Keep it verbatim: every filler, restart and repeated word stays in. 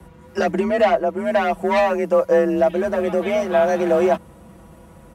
La primera, la primera jugada que to eh, la pelota que toqué, la verdad que lo vi